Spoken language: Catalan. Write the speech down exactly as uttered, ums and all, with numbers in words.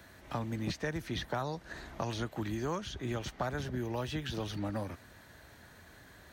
el Ministeri Fiscal, els acollidors i els pares biològics dels menors.